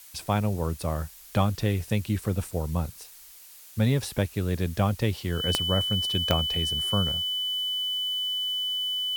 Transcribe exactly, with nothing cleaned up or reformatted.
His final words are, "Dante, thank you for the four months." Many have speculated Dante here as a reference to Dante's Inferno.